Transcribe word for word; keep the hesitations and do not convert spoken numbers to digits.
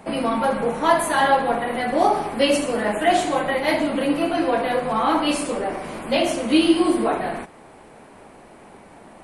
वहाँ पर बहुत सारा वाटर है वो वेस्ट हो रहा है, फ्रेश वाटर है जो ड्रिंकेबल वाटर वहाँ वेस्ट हो रहा है। Next, reuse water.